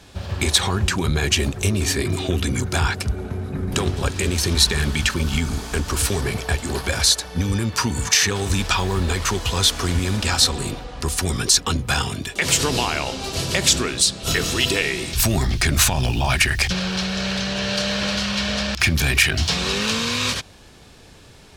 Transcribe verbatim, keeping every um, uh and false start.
It's hard to imagine anything holding you back. Don't let anything stand between you and performing at your best. New and improved Shell V-Power Nitro Plus Premium Gasoline. Performance unbound. Extra mile. Extras every day. Form can follow logic. Convention.